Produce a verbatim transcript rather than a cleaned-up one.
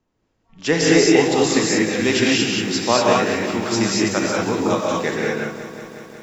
Jesse also says his relationship with his father and improves his sisters and woke up together.